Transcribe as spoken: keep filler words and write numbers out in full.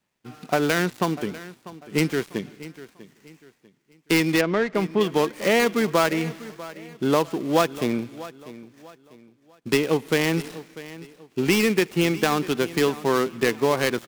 I learned something interesting. In the American football, everybody loves watching the offense, leading the team down to the field for their go-ahead